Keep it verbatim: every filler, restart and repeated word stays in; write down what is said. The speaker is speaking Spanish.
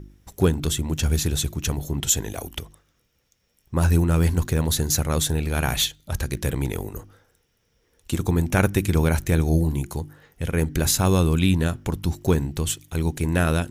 Los cuentos y muchas veces los escuchamos juntos en el auto. Más de una vez nos quedamos encerrados en el garage hasta que termine uno. Quiero comentarte que lograste algo único. He reemplazado a Dolina por tus cuentos, algo que nada